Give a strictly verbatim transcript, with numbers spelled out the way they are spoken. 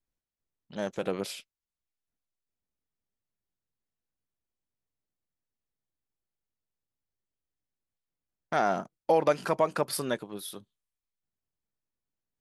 Hep beraber. Ha, oradan kapan kapısını ne kapıyorsun?